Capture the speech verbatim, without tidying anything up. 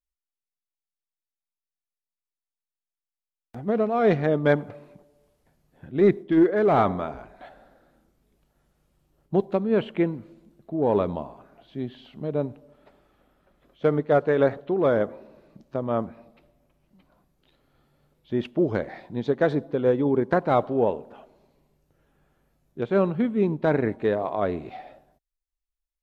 Meidän aiheemme liittyy elämään, mutta myöskin kuolemaan. Siis meidän, se mikä teille tulee, tämä siis puhe, niin se käsittelee juuri tätä puolta. Ja se on hyvin tärkeä aihe.